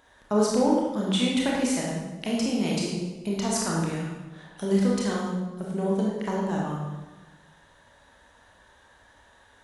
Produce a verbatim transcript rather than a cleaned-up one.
I was born on June twenty-seventh, eighteen eighty, in Tuscumbia, a little town of northern Alabama.